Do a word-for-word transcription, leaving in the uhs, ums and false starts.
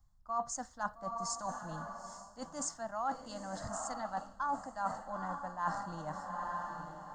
Kaapse vlakte te stop nie. Dit is verraad teenoor gesinne wat elke dag onder beleg leef.